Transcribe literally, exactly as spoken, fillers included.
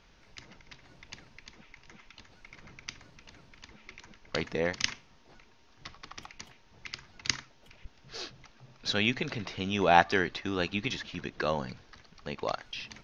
Right there. So you can continue after it too, like you could just keep it going. Like watch.